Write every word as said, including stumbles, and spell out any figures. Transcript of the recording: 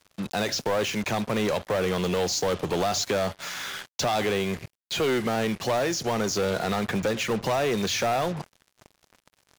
an exploration company operating on the North Slope of Alaska, targeting two main plays. One is a, an unconventional play in the shale,